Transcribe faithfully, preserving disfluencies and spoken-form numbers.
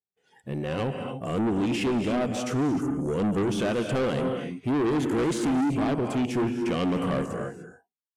And now, unleashing God's truth, one verse at a time, here is Grace T V Bible teacher John MacArthur.